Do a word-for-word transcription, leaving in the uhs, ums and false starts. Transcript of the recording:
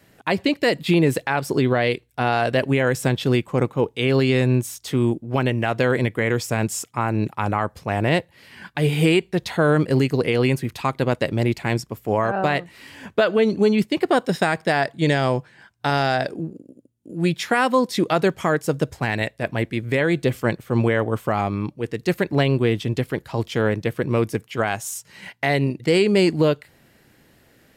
I think that Gene is absolutely right, uh, that we are essentially, quote unquote, aliens to one another in a greater sense on, on our planet. I hate the term illegal aliens. We've talked about that many times before. Oh. But but when, when you think about the fact that, you know, uh, we travel to other parts of the planet that might be very different from where we're from, with a different language and different culture and different modes of dress, and they may look